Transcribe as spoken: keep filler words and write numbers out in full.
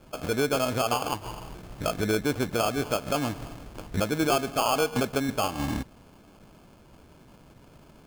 Tak ada dalam syarah. Tak ada itu setelah ada satam. Tak ada ada tarat macam tang.